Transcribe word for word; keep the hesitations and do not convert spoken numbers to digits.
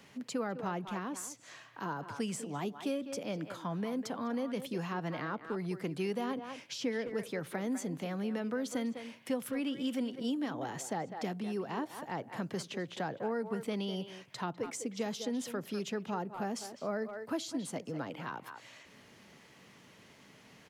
to our podcast. Uh, please like it and comment on it if you have an app where you can do that. Share it with your friends and family members, and feel free to even email us at w f at compass church dot org with any topic suggestions for future podcasts or questions that you might have.